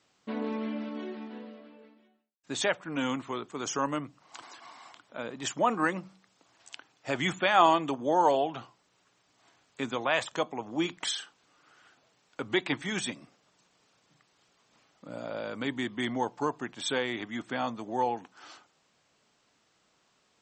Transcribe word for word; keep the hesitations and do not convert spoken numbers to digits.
This afternoon for the, for the sermon, uh, just wondering, have you found the world in the last couple of weeks a bit confusing? Uh, maybe it'd be more appropriate to say, have you found the world